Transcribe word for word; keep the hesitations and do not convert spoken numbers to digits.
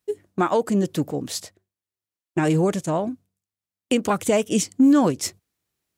maar ook in de toekomst. Nou, je hoort het al. In praktijk is nooit